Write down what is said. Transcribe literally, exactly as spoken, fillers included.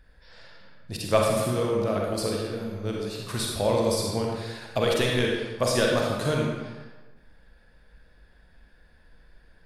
nicht die Waffen für, um da großartig äh, sich Chris Paul oder sowas zu holen. Aber ich denke, was sie halt machen können,